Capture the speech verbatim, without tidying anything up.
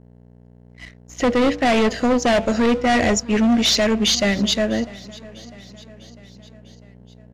صدای فریادها و ضربه‌های در از بیرون بیشتر و بیشتر می‌شود.